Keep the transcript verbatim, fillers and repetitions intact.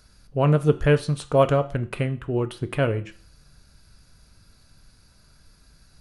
One of the peasants got up and came towards the carriage.